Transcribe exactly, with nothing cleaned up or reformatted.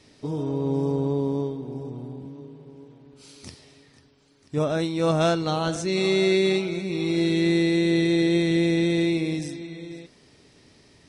يا أيها العزيز